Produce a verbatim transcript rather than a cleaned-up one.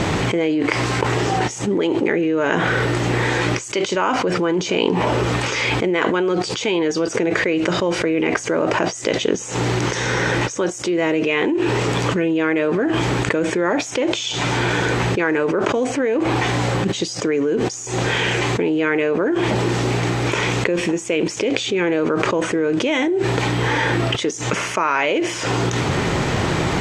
And then you link or you uh, stitch it off with one chain. And that one little chain is what's going to create the hole for your next row of puff stitches. So let's do that again. We're going to yarn over, go through our stitch, yarn over, pull through, which is three loops. We're going to yarn over, go through the same stitch, yarn over, pull through again, which is five.